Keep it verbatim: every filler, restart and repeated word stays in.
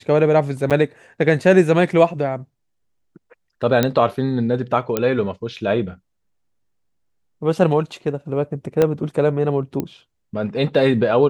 شيكابالا بيلعب في الزمالك، ده كان شايل الزمالك لوحده يا عم. طب يعني انتوا عارفين ان النادي بتاعكم قليل وما فيهوش لعيبه. يا باشا انا ما قلتش كده، خلي بالك انت كده بتقول كلام انا ما قلتوش. ما انت انت باول